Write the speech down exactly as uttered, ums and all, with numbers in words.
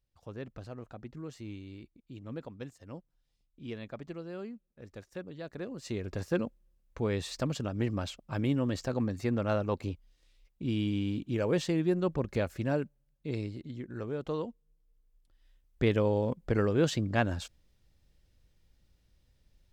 joder, pasan los capítulos y, y no me convence, ¿no? Y en el capítulo de hoy, el tercero ya creo, sí, el tercero, pues estamos en las mismas. A mí no me está convenciendo nada Loki. Y, y la voy a seguir viendo porque al final eh, yo lo veo todo, pero, pero lo veo sin ganas.